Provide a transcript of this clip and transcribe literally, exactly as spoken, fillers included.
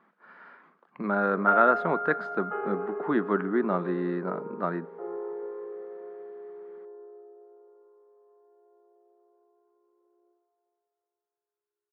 Ma, ma relation au texte a beaucoup évolué dans les, dans, dans les